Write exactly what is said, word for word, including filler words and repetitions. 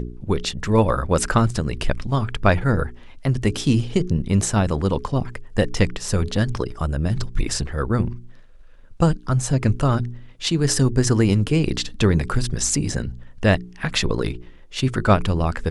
which drawer was constantly kept locked by her, and the key hidden inside the little clock that ticked so gently on the mantelpiece in her room. But on second thought, she was so busily engaged during the Christmas season that, actually, she forgot to lock the